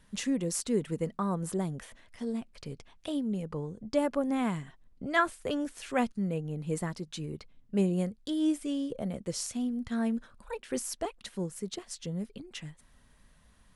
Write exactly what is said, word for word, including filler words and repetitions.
Trudeau stood within arm's length, collected, amiable, debonair, nothing threatening in his attitude, merely an easy and at the same time quite respectful suggestion of interest.